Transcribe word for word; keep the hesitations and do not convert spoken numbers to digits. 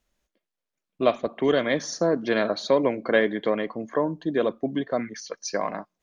La fattura emessa genera solo un credito nei confronti della pubblica amministrazione.